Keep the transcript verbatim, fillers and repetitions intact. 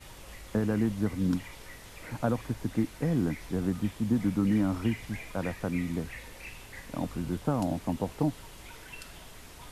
Elle allait dire non, alors que c'était elle qui avait décidé de donner un répit à la famille Lay. Et en plus de ça, en s'emportant,